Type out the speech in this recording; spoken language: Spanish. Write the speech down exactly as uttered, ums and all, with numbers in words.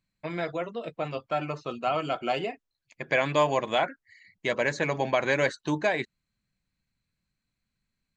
no me acuerdo, es cuando están los soldados en la playa esperando a abordar y aparecen los bombarderos Stuka y